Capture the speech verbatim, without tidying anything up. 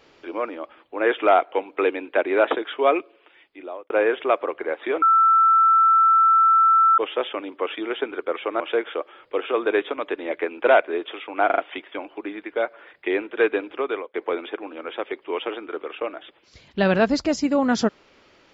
matrimonio. Una es la complementariedad sexual y la otra es la procreación. Cosas son imposibles entre personas de sexo. Por eso el derecho no tenía que entrar. De hecho, es una ficción jurídica que entre dentro de lo que pueden ser uniones afectuosas entre personas. La verdad es que ha sido una sorpresa